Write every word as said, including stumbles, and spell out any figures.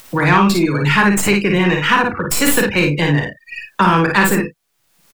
around you and how to take it in and how to participate in it um, as it